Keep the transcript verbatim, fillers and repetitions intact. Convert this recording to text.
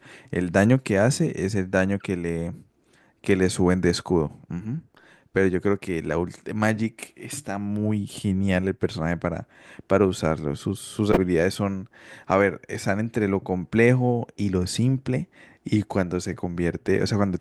El daño que hace es el daño que le, que le suben de escudo. Ujú. Pero yo creo que la ult- Magic está muy genial el personaje para, para usarlo. Sus, sus habilidades son, a ver, están entre lo complejo y lo simple. Y cuando se convierte, o sea, cuando